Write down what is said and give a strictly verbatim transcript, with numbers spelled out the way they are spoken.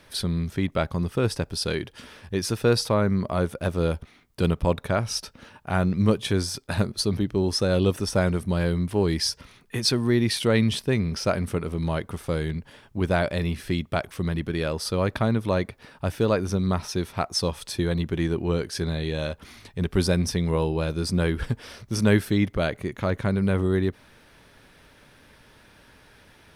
some feedback on the first episode. It's the first time I've ever done a podcast, and much as some people will say I love the sound of my own voice, it's a really strange thing sat in front of a microphone without any feedback from anybody else. So I kind of like, I feel like there's a massive hats off to anybody that works in a uh, in a presenting role where there's no there's no feedback. It, I kind of never really